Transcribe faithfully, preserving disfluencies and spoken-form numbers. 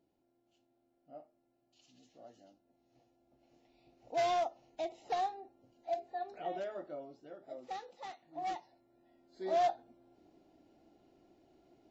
Oh, let me try again. Well, it's some, it's sometimes. Oh, there it goes. There it goes. Sometimes. Well, see. Well,